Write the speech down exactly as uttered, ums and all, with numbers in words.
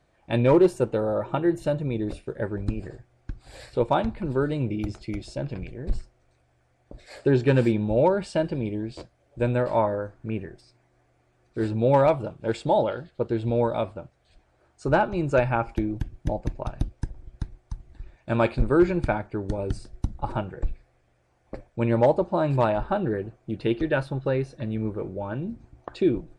And notice that there are one hundred centimeters for every meter. So if I'm converting these to centimeters, there's going to be more centimeters than there are meters. There's more of them. They're smaller, but there's more of them. So that means I have to multiply. And my conversion factor was one hundred. When you're multiplying by one hundred, you take your decimal place and you move it one, two,